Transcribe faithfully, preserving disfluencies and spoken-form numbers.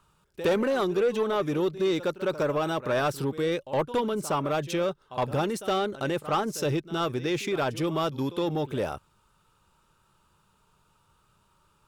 તેમણે અંગ્રેજોના વિરોધને એકત્ર કરવાના પ્રયાસ રૂપે ઓટ્ટોમન સામ્રાજ્ય, અફઘાનિસ્તાન અને ફ્રાન્સ સહિતના વિદેશી રાજ્યોમાં દૂતો મોકલ્યા.